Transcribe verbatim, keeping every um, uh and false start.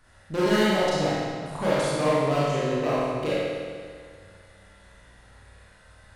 But nine not to that, of course, with all the luxury that wealth would give.